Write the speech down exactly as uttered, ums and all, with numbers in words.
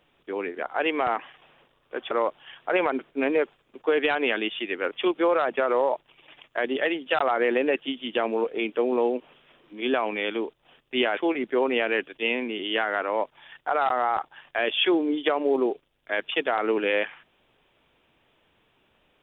ပြောတယ်ဗျအဲ့ဒီမှာကျွန်တော်အဲ့ဒီမှာနည်းနည်းကွဲပြားနေရလေးရှိတယ်ဗျချို့ပြောတာကြတော့အဲ့ဒီအဲ့ဒီကြလာတဲ့လက်နဲ့ကြီးကြီးကြောင့်မလို့အိမ်သုံးလုံးမီးလောင်တယ်လို့တရားချို့တွေပြောနေရတဲ့သတင်းတွေအရာကတော့အဲ့ဒါကအဲရှုံမီးကြောင့်မို့လို့အဲဖြစ်တာလို့လဲ